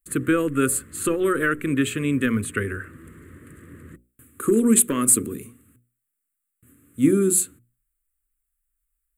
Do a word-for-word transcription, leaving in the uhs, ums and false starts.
to build this solar air conditioning demonstrator. Cool responsibly. Use